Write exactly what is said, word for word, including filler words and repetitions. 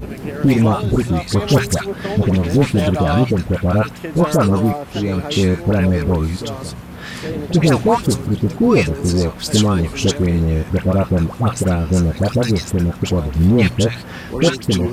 Firma British Orchestra, natomiast zespół brytyjski ten preparat postanowił przyjąć premię Boys. Część naukowców krytykuje decyzję o wstrzymaniu szczepień preparatem AstraZeneca, tak jest na przykład w Niemczech, przed tym